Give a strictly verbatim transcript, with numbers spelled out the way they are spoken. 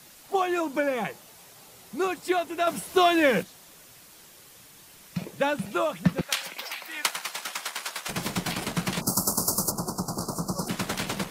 Понял, блядь? Ну чё ты там стонешь? Да сдохни ты там!